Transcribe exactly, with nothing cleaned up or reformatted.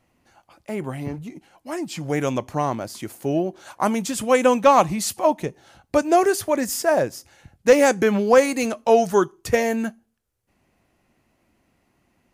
Abraham, you, why didn't you wait on the promise, you fool? I mean, just wait on God. He spoke it. But notice what it says. They had been waiting over ten